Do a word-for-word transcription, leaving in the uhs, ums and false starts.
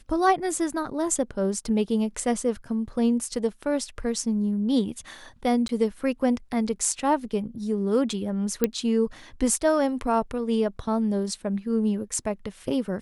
Politeness is not less opposed to making excessive complaints to the first person you meet than to the frequent and extravagant eulogiums which you bestow improperly upon those from whom you expect a favor.